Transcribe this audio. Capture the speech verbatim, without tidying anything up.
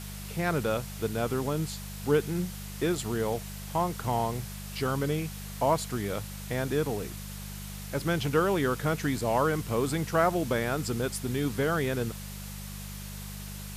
Canada, the Netherlands, Britain, Israel, Hong Kong, Germany, Austria, and Italy. As mentioned earlier, countries are imposing travel bans amidst the new variant in